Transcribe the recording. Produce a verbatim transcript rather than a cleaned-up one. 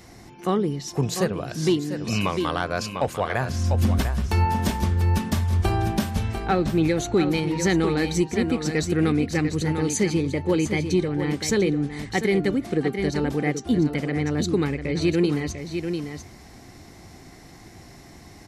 olis, conserves, vins, melmelades o foie gras. Els millors cuiners, enòlegs i crítics gastronòmics han posat el segell de qualitat Girona excel·lent a trenta-vuit productes elaborats íntegrament a les comarques gironines.